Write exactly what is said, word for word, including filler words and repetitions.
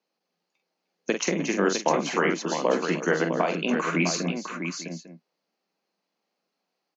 The change in response rate was largely driven by increase in